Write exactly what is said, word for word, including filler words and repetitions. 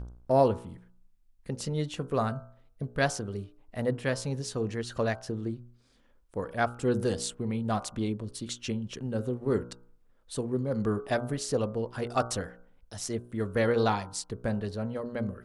all of you, continued Chauvelin impressively and addressing the soldiers collectively, for after this we may not be able to exchange another word, so remember every syllable I utter, as if your very lives depended on your memory.